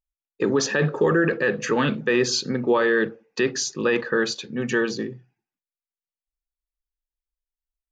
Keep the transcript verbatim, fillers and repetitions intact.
It was headquartered at Joint Base McGuire-Dix Lakehurst, New Jersey.